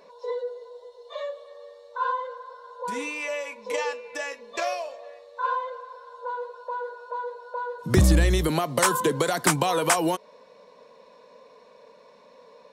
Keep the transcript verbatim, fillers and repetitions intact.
D A got that dope. Bitch, it ain't even my birthday, but I can ball if I want.